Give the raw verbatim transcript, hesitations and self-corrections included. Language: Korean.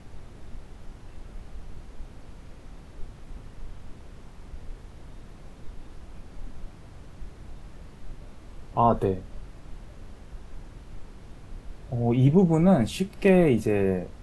아, 네. 어 이 부분은 쉽게 이제